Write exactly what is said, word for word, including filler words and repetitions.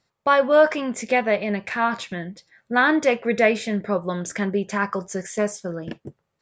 By working together in a catchment, land degradation problems can be tackled successfully.